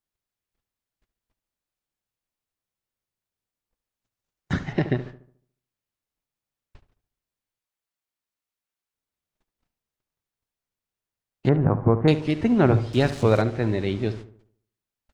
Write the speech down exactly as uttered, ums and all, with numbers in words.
Qué loco, ¿qué, qué tecnologías podrán tener ellos?